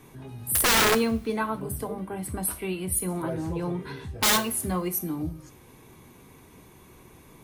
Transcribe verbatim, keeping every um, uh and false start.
So, yung pinaka-gusto kong Christmas tree is yung ano, yung parang snowy snow.